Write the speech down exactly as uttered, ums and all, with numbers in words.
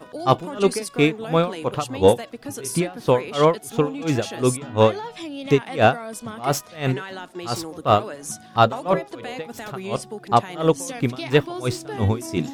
আপোনালোকে সেই সময়ৰ কথা ভাবক যেতিয়া চৰকাৰৰ ওচৰলৈ যাবলগীয়া হয় তেতিয়া বাছ ষ্টেণ্ড হাস্পতাল আদালত প্ৰত্যেক স্থানত আপোনালোকৰ কিমান যে সমস্যা নহৈছিল